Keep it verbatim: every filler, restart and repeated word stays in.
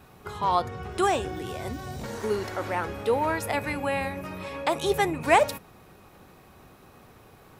called 对联 glued around doors everywhere, and even red